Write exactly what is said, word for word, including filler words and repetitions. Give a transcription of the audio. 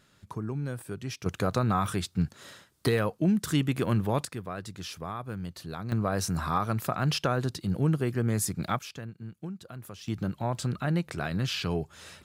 Kolumne für die Stuttgarter Nachrichten. Der umtriebige und wortgewaltige Schwabe mit langen weißen Haaren veranstaltet in unregelmäßigen Abständen und an verschiedenen Orten eine kleine Show.